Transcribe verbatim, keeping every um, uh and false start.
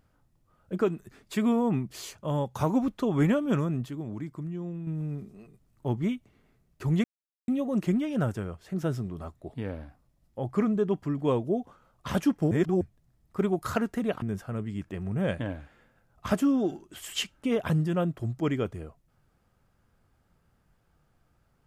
그러니까 지금 어 과거부터 왜냐면은 지금 우리 금융업이 경쟁력은 굉장히 낮아요. 생산성도 낮고. 예. 어 그런데도 불구하고 아주 보호도 그리고 카르텔이 없는 산업이기 때문에 예. 아주 쉽게 안전한 돈벌이가 돼요.